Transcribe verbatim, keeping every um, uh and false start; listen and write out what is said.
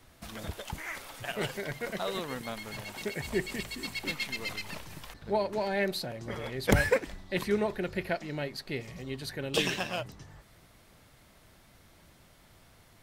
I will remember that. What, what I am saying with it is, right, if you're not going to pick up your mate's gear and you're just going to leave it